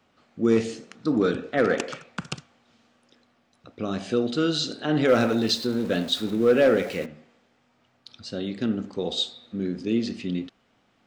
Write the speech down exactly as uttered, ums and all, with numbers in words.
with the word Eric. Apply filters, and here I have a list of events with the word Eric in. So you can of course move these if you need to.